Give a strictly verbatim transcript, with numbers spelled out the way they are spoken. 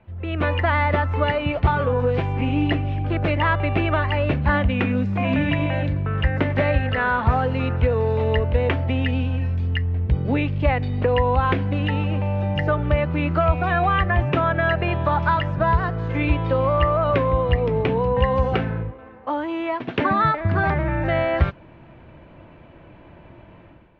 Be my side, that's where you always be. Keep it happy, be my aim, and you see. Today in a holiday, baby. Weekend, though, happy. So make we go find one that's gonna be for Oxford Street, oh. Oh, yeah, how come, baby?